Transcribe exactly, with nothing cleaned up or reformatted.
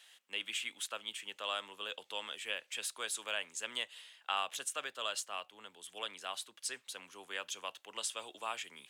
Nejvyšší ústavní činitelé mluvili o tom, že Česko je suverénní země a představitelé států nebo zvolení zástupci se můžou vyjadřovat podle svého uvážení.